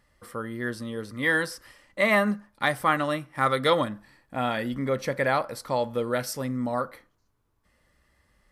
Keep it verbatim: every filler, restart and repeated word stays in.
for years and years and years. And I finally have it going. Uh, you can go check it out. It's called The Wrestling Mark.